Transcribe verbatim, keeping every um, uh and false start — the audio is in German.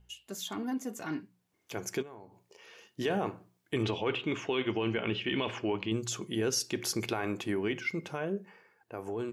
Das schauen wir uns jetzt an. Ganz genau. Ja, in unserer heutigen Folge wollen wir eigentlich wie immer vorgehen. Zuerst gibt es einen kleinen theoretischen Teil. Da wollen